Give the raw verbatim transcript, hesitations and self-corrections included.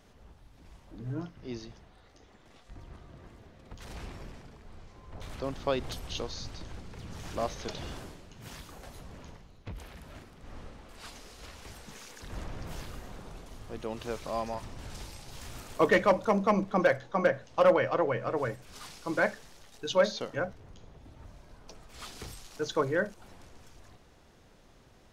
Yeah. Easy. Don't fight, just last hit. I don't have armor. Okay, come, come, come, come back, come back. Other way, other way, other way. Come back. This way. Yes, sir. Yeah. Let's go here.